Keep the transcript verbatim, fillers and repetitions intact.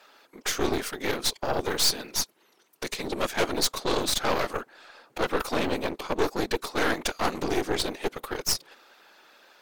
truly forgives all their sins. The kingdom of heaven is closed, however, by proclaiming and publicly declaring to unbelievers and hypocrites